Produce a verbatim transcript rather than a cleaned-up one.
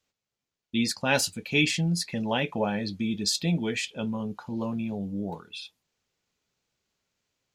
These classifications can likewise be distinguished among colonial wars.